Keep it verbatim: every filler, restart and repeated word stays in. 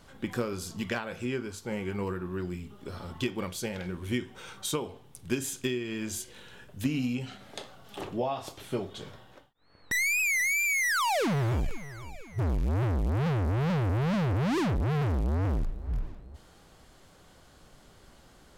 because you gotta hear this thing in order to really uh, get what I'm saying in the review. So this is the Wasp filter.